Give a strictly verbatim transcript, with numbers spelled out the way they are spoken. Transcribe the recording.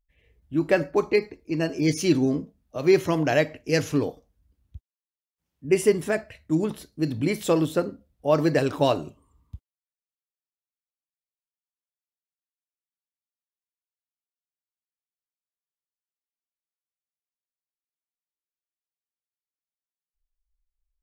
You can put it in an A C room away from direct airflow. Disinfect tools with bleach solution or with alcohol.